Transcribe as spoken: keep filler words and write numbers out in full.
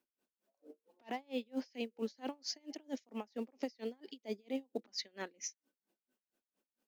Para ello, se impulsaron centros de formación profesional y talleres ocupacionales.